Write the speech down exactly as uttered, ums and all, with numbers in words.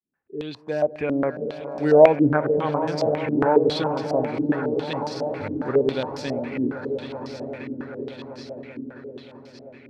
is that uh, we all do have a common ancestor. We're all descendants of the same thing, whatever that thing is.